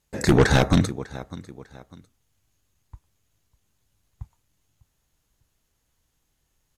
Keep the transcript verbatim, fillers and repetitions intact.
Exactly what happened, what happened, what happened.